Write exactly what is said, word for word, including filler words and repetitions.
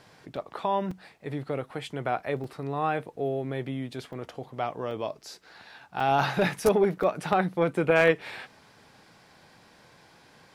dot com if you've got a question about Ableton Live, or maybe you just want to talk about robots. Uh, that's all we've got time for today.